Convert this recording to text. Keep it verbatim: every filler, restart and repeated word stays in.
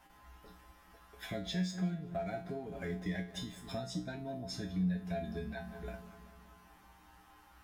Francesco Imparato a été actif principalement dans sa ville natale de Naples.